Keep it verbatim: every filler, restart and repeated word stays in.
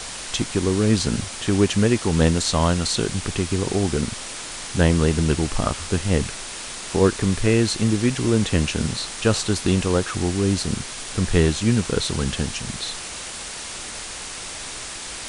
particular reason, to which medical men assign a certain particular organ, namely the middle part of the head, for it compares individual intentions just as the intellectual reason compares universal intentions.